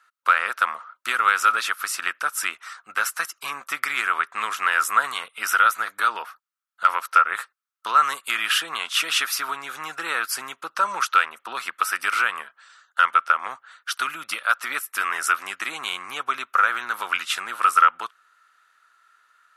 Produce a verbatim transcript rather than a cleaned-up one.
Поэтому первая задача фасилитации – достать и интегрировать нужные знания из разных голов. А во-вторых, планы и решения чаще всего не внедряются не потому, что они плохи по содержанию, а потому, что люди, ответственные за внедрение, не были правильно вовлечены в разработку.